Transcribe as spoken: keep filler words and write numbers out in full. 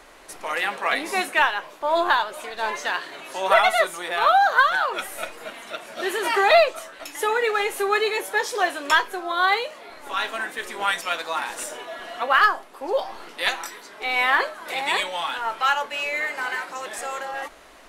It's party on Price. You guys got a full house here, don't ya? Full Look house and we have... full house! This is great! So anyway, so what do you guys specialize in? Lots of wine? five hundred fifty wines by the glass. Oh wow, cool. Yeah. And? Anything and? you want. Uh, bottled beer, non-alcoholic soda.